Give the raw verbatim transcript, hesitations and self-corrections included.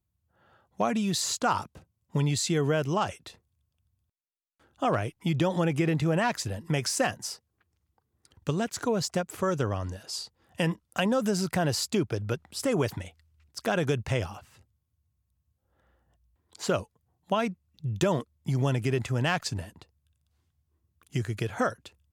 Why do you stop when you see a red light? All right, you don't want to get into an accident. Makes sense. But let's go a step further on this. And I know this is kind of stupid, but stay with me. It's got a good payoff. So, why don't you want to get into an accident? You could get hurt.